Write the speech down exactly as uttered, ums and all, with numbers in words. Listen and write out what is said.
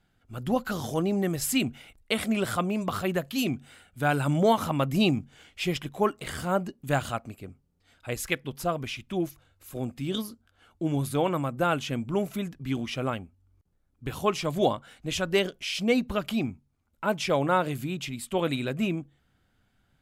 מדוע קרחונים נמסים, איך נלחמים בחיידקים, ועל המוח המדהים שיש לכל אחד ואחת מכם. ההסקט נוצר בשיתוף פרונטירס ומוזיאון המדע על שם בלומפילד בירושלים. בכל שבוע נשדר שני פרקים, עד שהעונה הרביעית של היסטוריה לילדים